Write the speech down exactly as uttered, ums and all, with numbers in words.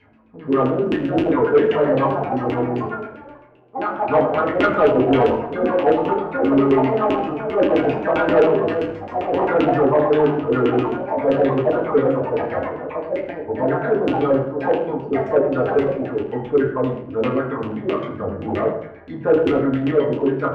I te, które wymieniłem w okolicach